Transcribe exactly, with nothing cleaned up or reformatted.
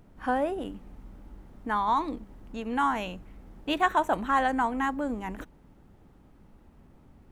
เฮ้ยน้องยิ้มหน่อยนี่ถ้าเขาสัมภาษณ์แล้วน้องหน้าบึ้งงั้น